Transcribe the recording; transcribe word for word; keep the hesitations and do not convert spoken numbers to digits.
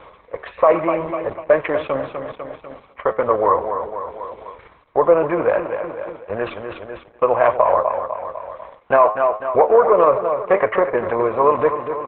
exciting, adventuresome trip in the world. We're going to do that in this, in this, in this little half hour. Now, what we're going to take a trip into is a little different.